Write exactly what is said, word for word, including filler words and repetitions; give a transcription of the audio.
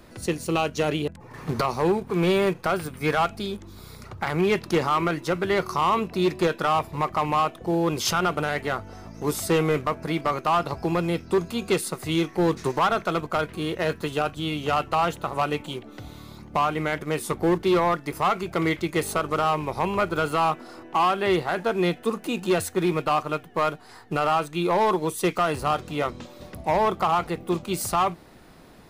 सिलसिला जारी है। दहूक में तज़विराती अहमियत के हामिल जबल खाम तीर के अतराफ मकामात को निशाना बनाया गया। गुस्से में बफरी बगदाद हुकूमत ने तुर्की के सफ़ीर को दोबारा तलब करके एहतजाजी याददाश्त हवाले की। पार्लियामेंट में सिक्योरिटी और दिफा की कमेटी के सरबराह मोहम्मद रजा आल हैदर ने तुर्की की अस्करी मुदाखलत पर नाराजगी और गुस्से का इजहार किया और कहा कि तुर्की साहब